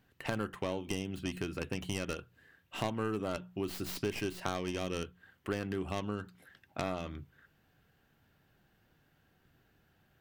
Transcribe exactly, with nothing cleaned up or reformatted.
ten or twelve games because I think he had a Hummer that was suspicious how he got a brand new Hummer. Um,